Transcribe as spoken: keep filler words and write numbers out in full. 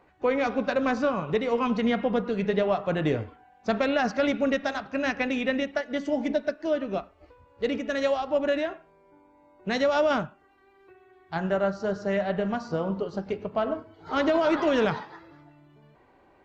Kau ingat aku tak ada masa? Jadi orang macam ni apa patut kita jawab pada dia? Sampai last sekali pun dia tak nak perkenalkan diri dan dia tak, dia suruh kita teka juga. Jadi kita nak jawab apa pada dia? Nak jawab apa? Anda rasa saya ada masa untuk sakit kepala? Ah, jawab itu je lah.